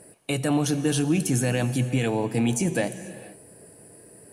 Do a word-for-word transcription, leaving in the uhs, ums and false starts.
Это может даже выйти за рамки Первого комитета